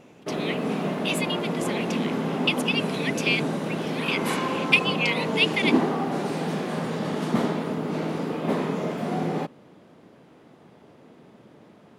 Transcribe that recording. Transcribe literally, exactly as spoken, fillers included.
Time isn't even design time. It's getting content from clients. And you yeah. don't think that it...